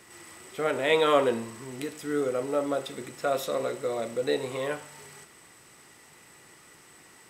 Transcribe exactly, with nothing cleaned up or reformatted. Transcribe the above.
trying to hang on and get through it. I'm not much of a guitar solo guy, but anyhow.